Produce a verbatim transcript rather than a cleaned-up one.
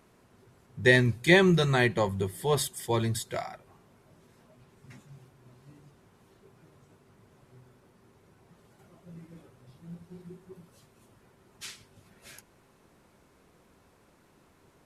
Then came the night of the first falling star.